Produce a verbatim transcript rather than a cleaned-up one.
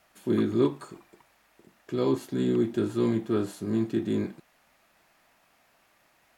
If we look closely with the zoom, it was minted in